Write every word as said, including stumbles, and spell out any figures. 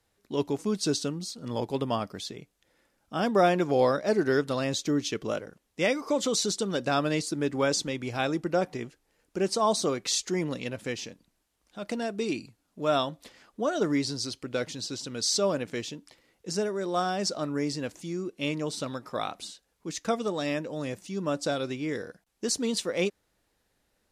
Local Food Systems and Local Democracy. I'm Brian DeVore, editor of the Land Stewardship Letter. The agricultural system that dominates the Midwest may be highly productive, but it's also extremely inefficient. How can that be? Well, one of the reasons this production system is so inefficient is that it relies on raising a few annual summer crops, which cover the land only a few months out of the year. This means for eight